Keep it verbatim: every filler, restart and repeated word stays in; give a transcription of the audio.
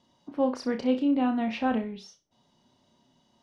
Folks were taking down their shutters.